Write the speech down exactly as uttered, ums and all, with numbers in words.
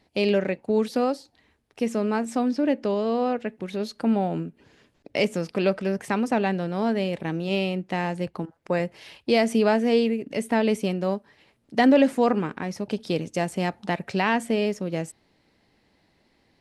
Eh, los recursos que son más, son sobre todo recursos como estos, con lo, que lo que estamos hablando, ¿no? De herramientas, de cómo puedes, y así vas a ir estableciendo, dándole forma a eso que quieres, ya sea dar clases o ya